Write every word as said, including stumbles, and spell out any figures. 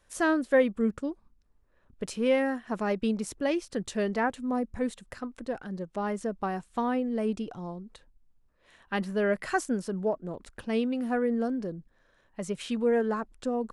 Sounds very brutal, but here have I been displaced and turned out of my post of comforter and adviser by a fine lady aunt, and there are cousins and what not claiming her in London, as if she were a lapdog